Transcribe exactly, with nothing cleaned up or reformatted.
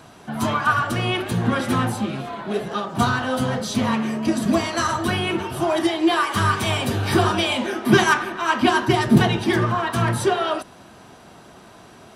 For I leave, brush my teeth with a bottle of Jack. Cause when I leave for the night, I ain't coming back. I got that pedicure on our toes.